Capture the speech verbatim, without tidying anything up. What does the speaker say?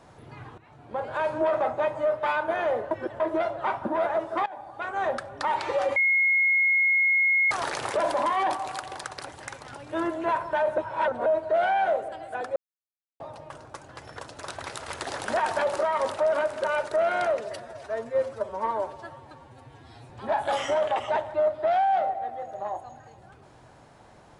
Mình ai mua bằng cách như bạn ấy, bây giờ ấp thua em không, bạn ơi, ấp thua em không hả? Cứ nhạc đại sự ăn hơi tế, nhạc đại rau phơi hành ra tế, đại nhiên cầm hò. Nhạc đại mua bằng cách như tế, đại nhiên cầm hò.